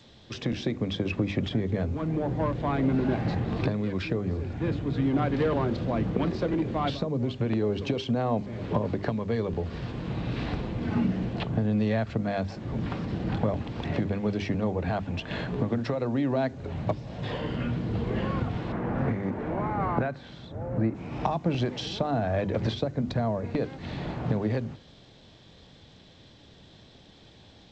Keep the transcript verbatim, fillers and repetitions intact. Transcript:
Those two sequences we should see again. One more horrifying than the next. And we will show you. This was a United Airlines flight one seventy-five. Some of this video has just now uh, become available. And in the aftermath, well, if you've been with us, you know what happens. We're going to try to re-rack. Uh, that's the opposite side of the second tower hit. And we had